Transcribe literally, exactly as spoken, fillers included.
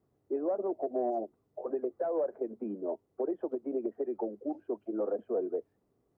Eduardo, como con el Estado argentino, por eso que tiene que ser el concurso quien lo resuelve.